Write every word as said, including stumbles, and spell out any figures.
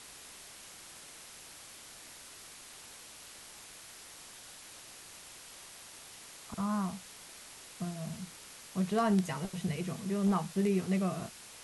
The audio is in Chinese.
啊，嗯，我知道你讲的是哪种，就脑子里有那个